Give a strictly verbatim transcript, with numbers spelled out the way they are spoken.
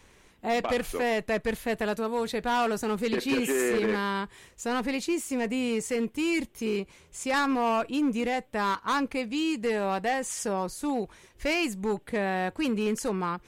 È Basso. perfetta, è perfetta la tua voce, Paolo, sono felicissima, sono felicissima di sentirti. Siamo in diretta anche video adesso su Facebook, quindi insomma